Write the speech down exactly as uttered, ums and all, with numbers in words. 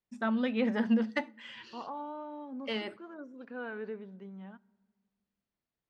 İstanbul'a geri döndüm. A, a! Nasıl bu Evet. kadar hızlı karar verebildin ya?